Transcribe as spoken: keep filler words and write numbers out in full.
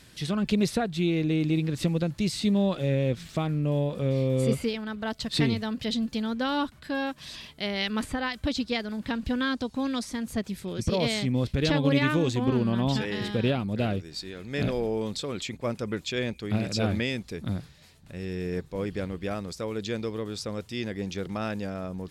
Ci sono anche i messaggi, li, li ringraziamo tantissimo, eh, fanno... Eh... Sì, sì, un abbraccio a Cani sì. da un Piacentino Doc, eh, ma sarà... poi ci chiedono un campionato con o senza tifosi. Il prossimo, eh, speriamo con i tifosi con... Bruno, no? Cioè, sì, speriamo, dai. Sì, almeno eh. non so, il cinquanta per cento inizialmente. Eh, e poi piano piano, stavo leggendo proprio stamattina che in Germania